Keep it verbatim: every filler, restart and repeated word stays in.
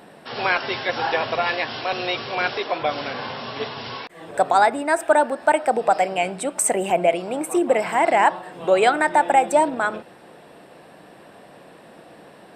Menikmati kesejahteraannya, menikmati pembangunannya. Kepala Dinas Perabutper Kabupaten Nganjuk, Sri Handari Ningsih berharap Boyong Natapraja mampu